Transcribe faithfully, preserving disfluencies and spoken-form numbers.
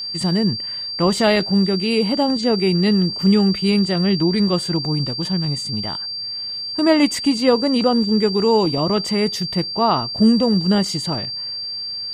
지사는 러시아의 공격이 해당 지역에 있는 군용 비행장을 노린 것으로 보인다고 설명했습니다. 흐멜리츠키 지역은 이번 공격으로 여러 채의 주택과 공동문화시설,